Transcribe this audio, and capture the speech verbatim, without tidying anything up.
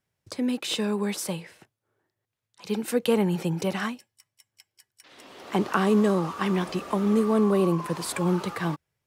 To make sure we're safe. I didn't forget anything, did I? And I know I'm not the only one waiting for the storm to come.